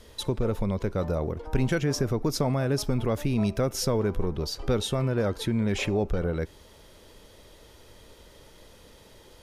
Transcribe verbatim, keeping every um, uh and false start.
descoperă Fonoteca de Aur. Prin ceea ce este făcut sau mai ales pentru a fi imitat sau reprodus, persoanele, acțiunile și operele